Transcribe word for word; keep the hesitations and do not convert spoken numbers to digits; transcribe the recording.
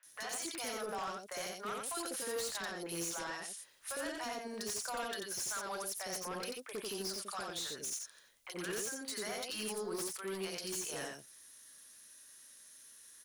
Bessie came about then not for the first time in his life, Philip hadn't discarded the somewhat spasmodic prickings of conscience, and listened to that evil whispering at his ear.